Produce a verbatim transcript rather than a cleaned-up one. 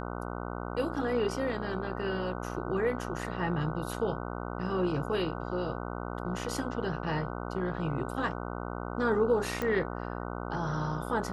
有可能有些人的那个处为人处事还蛮不错，然后也会和同事相处的还就是很愉快。那如果是呃换成